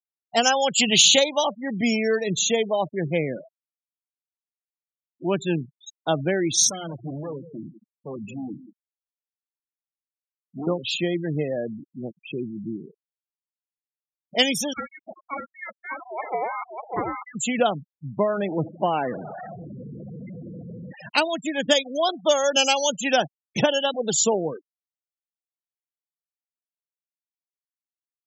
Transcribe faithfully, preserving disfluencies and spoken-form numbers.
and I want you to shave off your beard and shave off your hair, which is a very sign of humility for a Jew. You don't shave your head, you don't shave your beard. And he says, I want you to burn it with fire. I want you to take one third and I want you to cut it up with a sword.